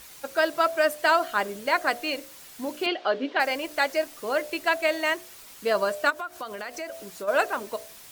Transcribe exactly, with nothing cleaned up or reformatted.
प्रकल्प प्रस्ताव हारिल्ल्या खातीर मुखेल अधिकाऱ्यांनी ताचेर खर टिका केल्ल्यान वेवस्थापक पंगडाचेर उसळ्ळो सामको.